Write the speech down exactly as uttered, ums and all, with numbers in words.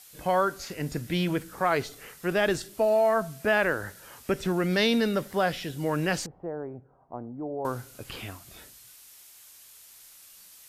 part and to be with Christ, for that is far better. But to remain in the flesh is more necessary on your account.